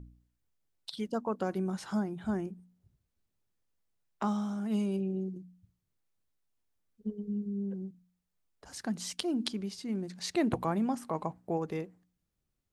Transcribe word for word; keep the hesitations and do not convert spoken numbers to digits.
聞いたことあります。はい、はい。ああ、ええ、うーん。確かに試験厳しいイメージ。試験とかありますか、学校で？